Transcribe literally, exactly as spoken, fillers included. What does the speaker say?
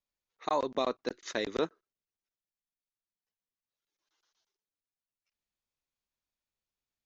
How about that favor?